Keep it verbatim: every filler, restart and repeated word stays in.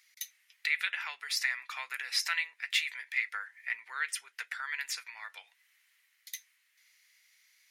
David Halberstam called it a stunning achievement paper and words with the permanence of marble.